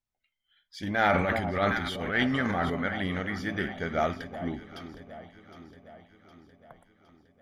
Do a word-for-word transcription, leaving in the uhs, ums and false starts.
Si narra che durante il suo regno il mago Merlino risiedette ad Alt-Klut.